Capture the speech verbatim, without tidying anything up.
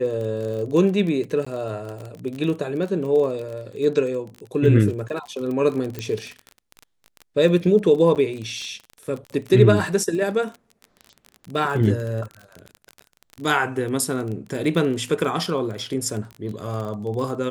آآ جندي بيقتلها بتيجي له تعليمات إن هو يضرب كل اللي في اهم. المكان عشان المرض ما ينتشرش. فهي بتموت وأبوها بيعيش، فبتبتدي بقى اهم. أحداث اللعبة بعد إمم. بعد مثلًا تقريبًا مش فاكر عشرة والّا عشرين سنة، بيبقى باباها ده